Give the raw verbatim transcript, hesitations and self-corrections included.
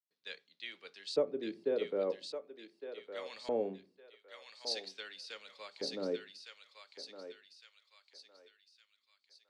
that you do, but there's something to be said do, about there's something to be said about going home. home six thirty, seven o'clock, six thirty, seven o'clock, six thirty, seven o'clock, six thirty, seven o'clock, six thirty.